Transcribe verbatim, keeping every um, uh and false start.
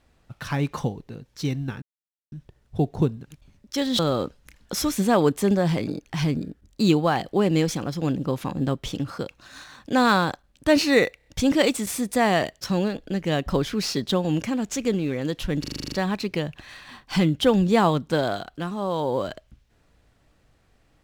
开口的艰难或困难？就是呃，说实在，我真的很很意外，我也没有想到说我能够访问到平和。那但是平和一直是在从那个口述史中，我们看到这个女人的纯真，她这个很重要的，然后